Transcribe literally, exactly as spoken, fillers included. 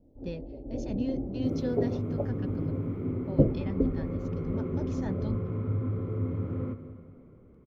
で、私は流、流暢な人価格の方を選んでたんですけど、ま、マキさんど